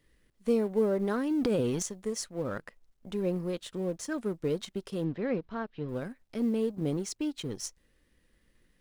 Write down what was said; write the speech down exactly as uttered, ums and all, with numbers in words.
There were nine days of this work, during which Lord Silverbridge became very popular and made many speeches.